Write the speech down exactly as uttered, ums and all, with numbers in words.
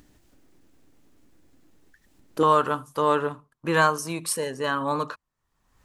Doğru, doğru. Biraz yükseğiz yani onu